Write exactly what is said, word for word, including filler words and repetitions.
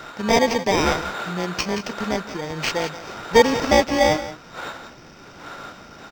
The man is a bad, and then turned to Peninsula and said, "Ready, Peninsula?"